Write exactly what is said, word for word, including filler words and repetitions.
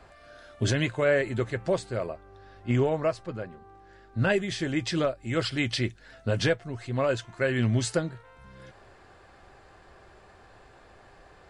U zemlji koja je i dok je postojala i u ovom raspadanju najviše ličila i još liči na džepnu himalajsku kraljevinu Mustang,